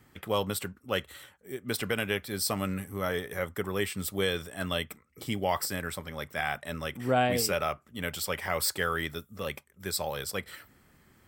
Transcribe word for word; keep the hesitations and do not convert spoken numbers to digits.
well, Mister like Mister Benedict is someone who I have good relations with, and like he walks in or something like that, and like right. we set up, you know, just like how scary the like this all is. Like